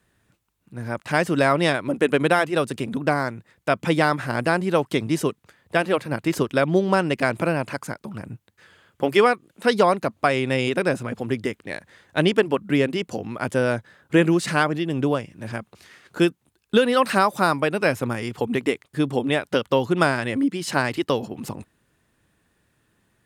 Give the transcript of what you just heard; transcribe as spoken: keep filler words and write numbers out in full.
นะครับท้ายสุดแล้วเนี่ยมันเป็นไปไม่ได้ที่เราจะเก่งทุกด้านแต่พยายามหาด้านที่เราเก่งที่สุดด้านที่เราถนัดที่สุดและมุ่งมั่นในการพัฒนาทักษะตรงนั้นผมคิดว่าถ้าย้อนกลับไปในตั้งแต่สมัยผมเด็กๆเนี่ยอันนี้เป็นบทเรียนที่ผมอาจจะเรียนรู้ช้าไปนิดนึงด้วยนะครับคือเรื่องนี้ต้องเท้าความไปตั้งแต่สมัยผมเด็กๆคือผมเนี่ยเติบโตขึ้นมาเนี่ยมีพี่ชายที่โตกว่าผมสอง